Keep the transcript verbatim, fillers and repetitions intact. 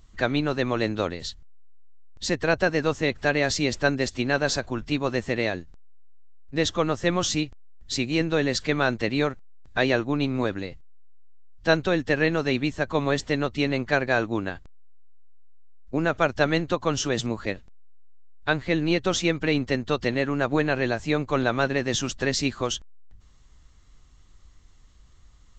Camino de Molendores. Se trata de doce hectáreas y están destinadas a cultivo de cereal. Desconocemos si, siguiendo el esquema anterior, hay algún inmueble. Tanto el terreno de Ibiza como este no tienen carga alguna. Un apartamento con su exmujer. Ángel Nieto siempre intentó tener una buena relación con la madre de sus tres hijos,